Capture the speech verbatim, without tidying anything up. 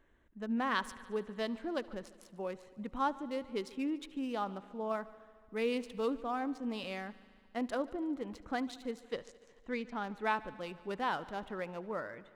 The mask with the ventriloquist's voice deposited his huge key on the floor, raised both arms in the air, and opened and clenched his fists three times rapidly without uttering a word.